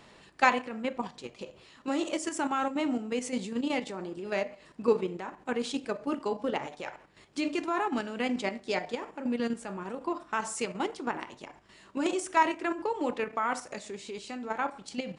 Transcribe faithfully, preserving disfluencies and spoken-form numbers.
कार्यक्रम में पहुंचे थे। वहीं इस समारोह में मुंबई से जूनियर जॉनी लीवर, गोविंदा और ऋषि कपूर को बुलाया गया, जिनके द्वारा मनोरंजन किया गया और मिलन समारोह को हास्य मंच बनाया गया। वहीं इस कार्यक्रम को मोटर पार्ट्स एसोसिएशन द्वारा पिछले